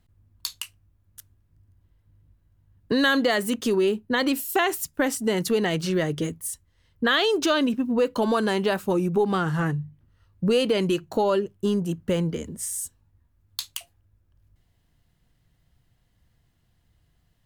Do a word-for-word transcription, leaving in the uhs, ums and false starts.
Nnamdi Azikiwe na the first president wey Nigeria get. Na him join the people wey comot Nigeria for Igbo man hand, wey dem dey call independence.